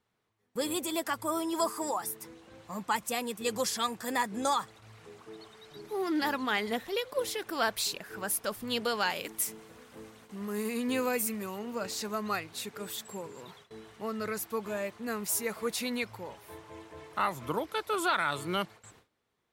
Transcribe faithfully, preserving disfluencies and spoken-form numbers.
Вы видели, какой у него хвост? Он потянет лягушонка на дно. У нормальных лягушек вообще хвостов не бывает. Мы не возьмем вашего мальчика в школу. Он распугает нам всех учеников. А вдруг это заразно?